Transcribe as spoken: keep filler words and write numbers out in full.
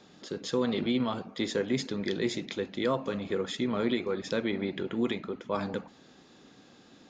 Organisatsiooni viimatisel istungil esitleti Jaapani Hiroshima ülikoolis läbi viidud uuringut vahendab